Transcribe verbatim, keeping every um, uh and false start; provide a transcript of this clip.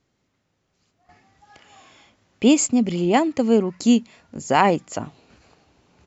песня бриллиантовой руки зайца